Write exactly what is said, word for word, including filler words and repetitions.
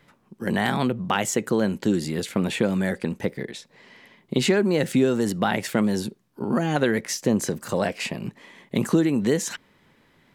renowned bicycle enthusiast from the show American Pickers. He showed me a few of his bikes from his rather extensive collection, including this